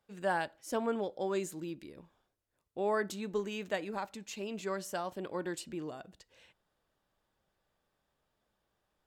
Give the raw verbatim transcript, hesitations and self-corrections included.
that someone will always leave you? Or do you believe that you have to change yourself in order to be loved?